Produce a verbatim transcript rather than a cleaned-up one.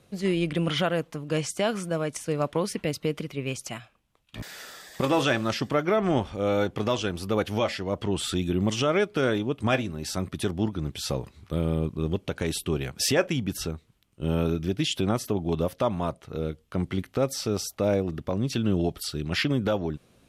Игорь Маржаретта в гостях. Задавайте свои вопросы. пять пять три три Вести. Продолжаем нашу программу. Продолжаем задавать ваши вопросы Игорю Маржаретта. И вот Марина из Санкт-Петербурга написала. Вот такая история. Сиат Ибица две тысячи тринадцатого года. Автомат. Комплектация, стайл, дополнительные опции. Машиной довольны.